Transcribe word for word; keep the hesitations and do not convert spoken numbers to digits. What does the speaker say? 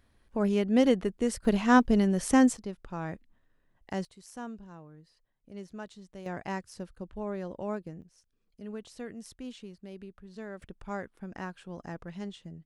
for he admitted that this could happen in the sensitive part, as to some powers, inasmuch as they are acts of corporeal organs, in which certain species may be preserved apart from actual apprehension.